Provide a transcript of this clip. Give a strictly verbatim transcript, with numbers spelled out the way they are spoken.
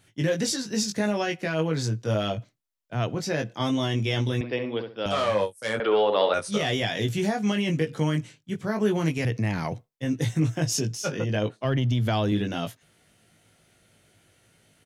You know, this is this is kind of like uh, what is it the uh, what's that online gambling thing with the oh FanDuel and all that stuff. Yeah, yeah. If you have money in Bitcoin, you probably want to get it now, and, unless it's you know already devalued enough.